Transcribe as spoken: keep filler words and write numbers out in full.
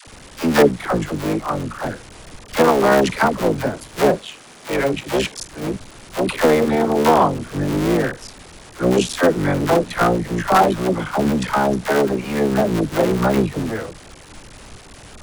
Invade comfortably on credit. Get a large capital debt, which, made out judiciously, will carry a man along for many years, and which certain men about town contrive to live a hundred times better than even men with ready money can do.